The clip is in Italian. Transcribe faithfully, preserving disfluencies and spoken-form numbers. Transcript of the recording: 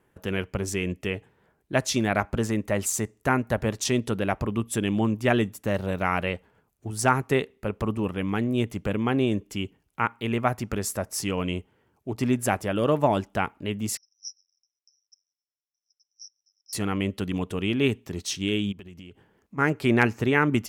tener presente. La Cina rappresenta il settanta per cento della produzione mondiale di terre rare, usate per produrre magneti permanenti a elevate prestazioni, utilizzati a loro volta nel discrezionamento di motori elettrici e ibridi, ma anche in altri ambiti